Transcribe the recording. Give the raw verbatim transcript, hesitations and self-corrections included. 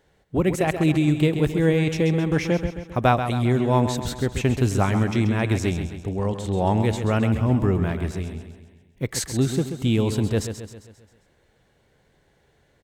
What exactly do you get with your A H A membership? How about a year-long subscription to Zymurgy magazine, the world's longest-running homebrew magazine? Exclusive deals and discounts.